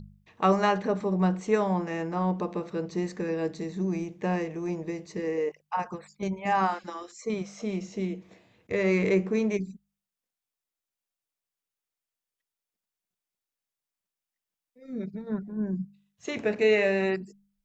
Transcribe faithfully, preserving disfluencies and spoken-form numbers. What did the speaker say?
Ha un'altra formazione, no? Papa Francesco era gesuita e lui invece agostiniano, sì, sì, sì. E, e quindi mm, mm, mm. Sì, perché